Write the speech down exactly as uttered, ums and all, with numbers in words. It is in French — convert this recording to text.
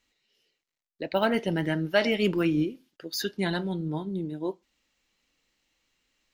La parole est à Madame Valérie Boyer, pour soutenir l'amendement numéro